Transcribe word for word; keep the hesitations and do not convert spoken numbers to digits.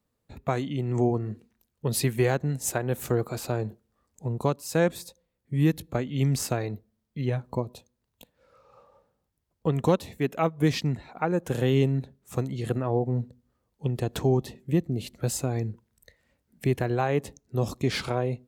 bei ihnen wohnen, und sie werden seine Völker sein. Und Gott selbst wird bei ihm sein, ihr Gott. Und Gott wird abwischen alle Tränen von ihren Augen, und der Tod wird nicht mehr sein. Weder Leid noch Geschrei,